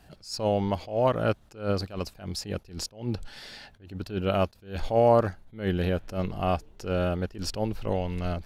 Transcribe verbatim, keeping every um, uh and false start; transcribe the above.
som har ett så kallat fem C-tillstånd, vilket betyder att vi har möjligheten att med tillstånd från